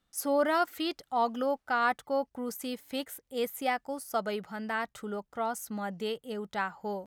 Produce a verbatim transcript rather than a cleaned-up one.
सोह्र फिट अग्लो काठको क्रुसिफिक्स एसियाको सबैभन्दा ठुलो क्रसमध्ये एउटा हो।